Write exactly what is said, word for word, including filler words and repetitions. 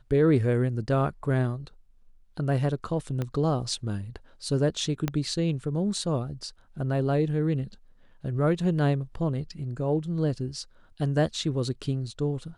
bury her in the dark ground, and they had a coffin of glass made, so that she could be seen from all sides, and they laid her in it, and wrote her name upon it in golden letters, and that she was a king's daughter.